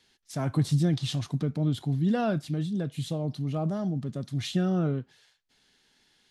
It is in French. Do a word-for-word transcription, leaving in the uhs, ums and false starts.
c'est un quotidien qui change complètement de ce qu'on vit là. T'imagines, là, tu sors dans ton jardin, bon, ben, t'as ton chien, euh,